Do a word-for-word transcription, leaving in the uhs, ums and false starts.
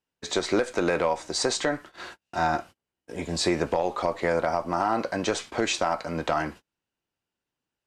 just lift the lid off the cistern. Uh, you can see the ball cock here that I have in my hand, and just push that in the down.